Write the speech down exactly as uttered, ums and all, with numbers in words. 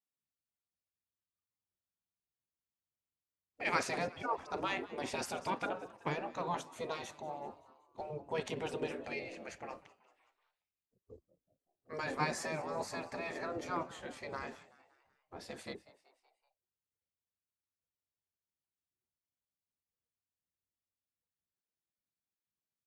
É, vai ser grande jogo também. Manchester Tottenham. Pá, eu nunca gosto de finais com, com, com equipas do mesmo país, mas pronto. Mas vai ser, vão ser três grandes jogos, as finais. Vai ser fixe.